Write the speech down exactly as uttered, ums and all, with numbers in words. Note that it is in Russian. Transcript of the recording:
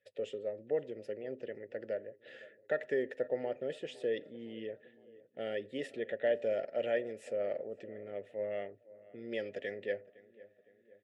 тоже заонбордим, заменторим и так далее. Как ты к такому относишься, и э, есть ли какая-то разница вот именно в менторинге?